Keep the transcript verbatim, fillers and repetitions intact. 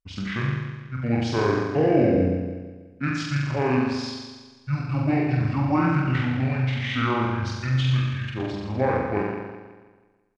People have said, oh, it's because you, you're, will, you're raving because you're willing to share these intimate details of your life, but